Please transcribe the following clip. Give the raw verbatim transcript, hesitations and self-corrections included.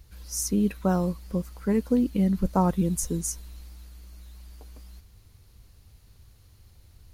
received well both critically and with audiences.